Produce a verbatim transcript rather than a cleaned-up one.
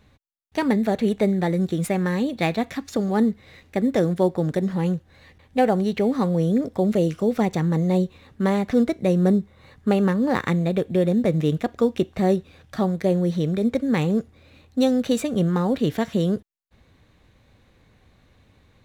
Các mảnh vỡ thủy tinh và linh kiện xe máy rải rác khắp xung quanh, cảnh tượng vô cùng kinh hoàng. Lao động di trú họ Nguyễn cũng vì cú va chạm mạnh này mà thương tích đầy mình. May mắn là anh đã được đưa đến bệnh viện cấp cứu kịp thời, không gây nguy hiểm đến tính mạng. Nhưng khi xét nghiệm máu thì phát hiện